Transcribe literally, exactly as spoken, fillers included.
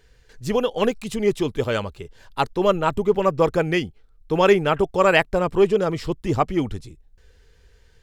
জীবনে অনেক কিছু নিয়ে চলতে হয় আমাকে, আর তোমার নাটুকেপনার দরকার নেই। তোমার এই নাটক করার একটানা প্রয়োজনে আমি সত্যিই হাঁপিয়ে উঠেছি।